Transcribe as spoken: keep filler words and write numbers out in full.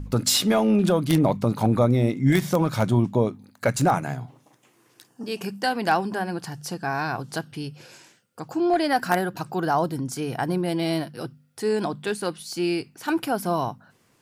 어떤 치명적인 어떤 건강에 유해성을 가져올 것 같지는 않아요. 근데 객담이 나온다는 것 자체가 어차피 그러니까 콧물이나 가래로 밖으로 나오든지 아니면은 여튼 어쩔 수 없이 삼켜서